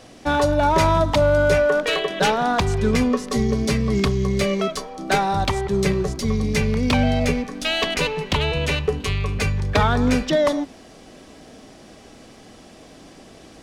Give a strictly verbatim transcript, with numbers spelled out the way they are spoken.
A lover, that's too steep, that's too steep. Conscience.